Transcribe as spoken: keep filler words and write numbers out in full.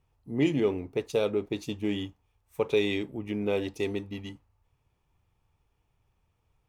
million peccaɗo pecce joyi fotay ujunnaji temedde ɗiɗi